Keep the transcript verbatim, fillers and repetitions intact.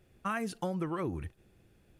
Eyes on the road.